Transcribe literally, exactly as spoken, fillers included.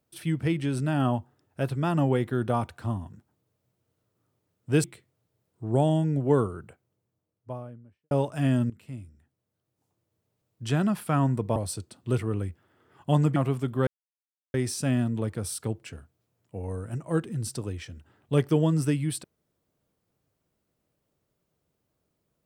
few pages now at manawaker dot com. This Wrong Word by Michelle Ann King. Jenna found the Bosset, literally, on the out of the gray sand like a sculpture, or an art installation, like the ones they used to